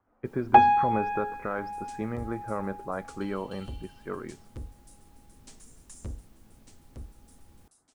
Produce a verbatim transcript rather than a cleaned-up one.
It is this promise that drives the seemingly hermit-like Leo in this series.